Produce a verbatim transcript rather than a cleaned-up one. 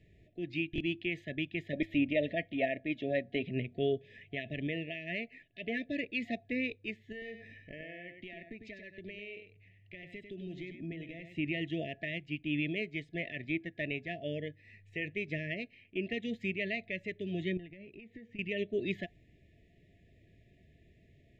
को जी टीवी के सभी के सभी सीरियल का टीआरपी जो है देखने को यहाँ पर मिल रहा है। अब यहाँ पर इस हफ्ते इस टीआरपी चार्ट में कैसे तुम मुझे मिल गए सीरियल जो आता है जी टीवी में, जिसमें अरिजीत तनेजा और शीर्ति झा है, इनका जो सीरियल है कैसे तुम मुझे मिल गए, इस सीरियल को इस